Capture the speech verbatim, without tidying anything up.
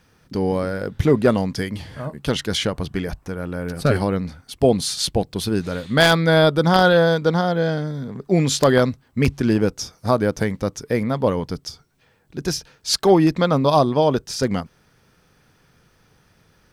då eh, plugga någonting. Ja. Kanske ska köpas biljetter eller att vi har en sponsspot och så vidare. Men eh, den här, den här eh, onsdagen, mitt i livet, hade jag tänkt att ägna bara åt ett lite skojigt men ändå allvarligt segment.